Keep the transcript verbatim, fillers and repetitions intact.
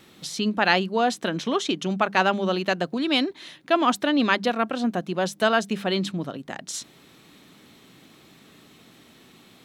cinc paraigües translúcids, un per cada modalitat d'acolliment, que mostren imatges representatives de les diferents modalitats.